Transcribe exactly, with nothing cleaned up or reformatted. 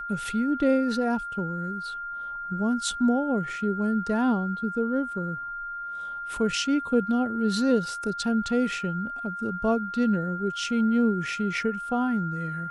A few days afterwards, once more she went down to the river, for she could not resist the temptation of the bug dinner which she knew she should find there.